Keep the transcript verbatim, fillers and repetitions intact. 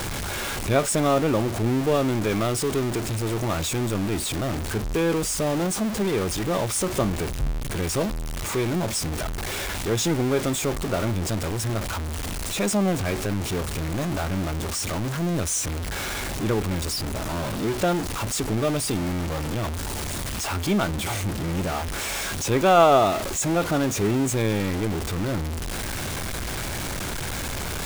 대학생활을 너무 공부하는 데만 쏟은 듯 해서 조금 아쉬운 점도 있지만 그때로서는 선택의 여지가 없었던 듯, 그래서 후회는 없습니다. 열심히 공부했던 추억도 나름 괜찮다고 생각합니다. 최선을 다했다는 기억 때문에 나름 만족스러운 한 해였음 이라고 보내주셨습니다. 어, 일단 같이 공감할 수 있는 거는요, 자기 만족입니다. 제가 생각하는 제 인생의 모토는